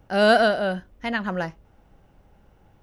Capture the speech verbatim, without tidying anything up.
เออเออเออให้นางทำอะไร